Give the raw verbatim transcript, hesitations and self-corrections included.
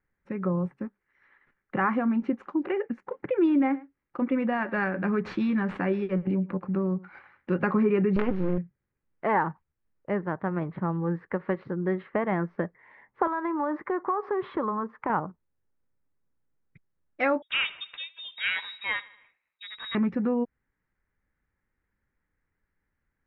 você gosta, pra realmente descompre- descomprimir, né? Comprimir da, da, da rotina, sair ali um pouco do, do- da correria do dia a dia. É, exatamente. Uma música faz toda a diferença. Falando em música, qual o seu estilo musical? É, o- é muito do